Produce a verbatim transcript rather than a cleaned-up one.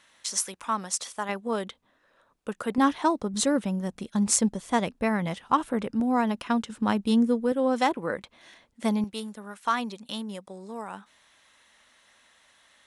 graciously promised that I would, but could not help observing that the unsympathetic baronet offered it more on account of my being the widow of Edward than in being the refined and amiable Laura.